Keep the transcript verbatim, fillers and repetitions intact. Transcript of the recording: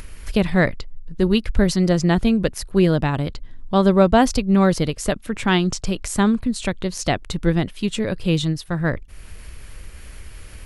get hurt. The weak person does nothing but squeal about it, while the robust ignores it except for trying to take some constructive step to prevent future occasions for hurt.